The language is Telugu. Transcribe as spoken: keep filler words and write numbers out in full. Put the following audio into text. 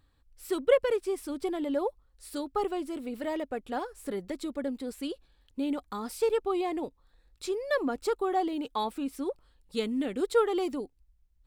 శుభ్రపరిచే సూచనలలో సూపర్వైజర్ వివరాల పట్ల శ్రద్ధ చూపడం చూసి నేను ఆశ్చర్యపోయాను. చిన్న మచ్చ కూడా లేని ఆఫీసు ఎన్నడూ చూడలేదు.